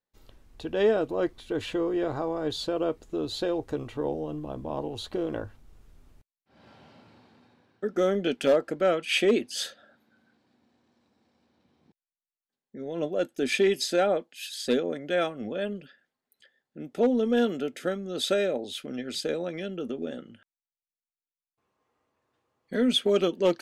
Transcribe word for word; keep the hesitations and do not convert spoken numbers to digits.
Today I'd like to show you how I set up the sail control in my model schooner. We're going to talk about sheets. You want to let the sheets out, sailing downwind, and pull them in to trim the sails when you're sailing into the wind. Here's what it looks